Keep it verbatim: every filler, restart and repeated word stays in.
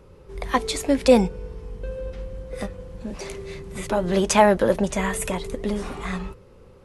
I've just moved in. Uh, this is probably terrible of me to ask out of the blue. Um,